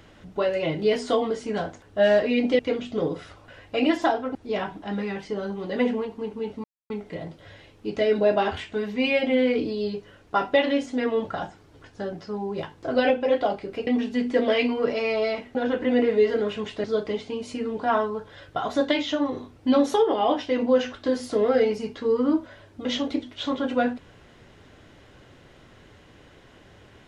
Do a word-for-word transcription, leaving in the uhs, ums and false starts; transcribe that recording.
bué da grande. E é só uma cidade. Uh, e em termos de novo. É engraçado porque yeah, a maior cidade do mundo. É mesmo muito, muito, muito, muito grande. E tem bué bairros para ver e pá, perdem-se mesmo um bocado. Portanto, yeah. Agora para Tóquio, o que é que temos de tamanho é... Nós na primeira vez, a nós mostramos os hotéis têm sido um bocado... Pá, os hotéis são... não são maus, têm boas cotações e tudo, mas são tipo, são todos bem...